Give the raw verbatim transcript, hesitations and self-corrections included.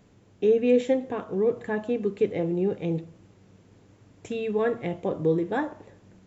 Aviation Park Road Kaki Bukit Avenue and T One Airport Boulevard